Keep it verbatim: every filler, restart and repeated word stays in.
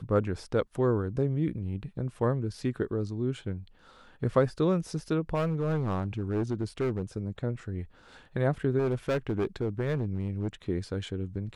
to budge a step forward, they mutinied and formed a secret resolution. If I still insisted upon going on, to raise a disturbance in the country, and after they had effected it, to abandon me, in which case I should have been